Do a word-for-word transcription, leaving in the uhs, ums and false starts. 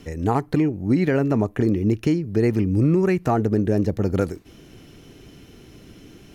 நாட்டில் உயிரிழந்த மக்களின் எண்ணிக்கை விரைவில் முன்னூறை தாண்டும் என்று அஞ்சப்படுகிறது.